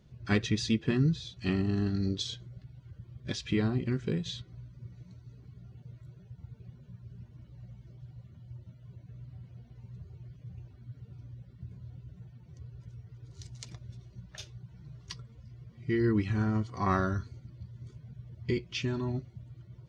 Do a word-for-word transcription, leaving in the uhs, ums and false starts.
I two C pins and S P I interface. Here we have our eight channel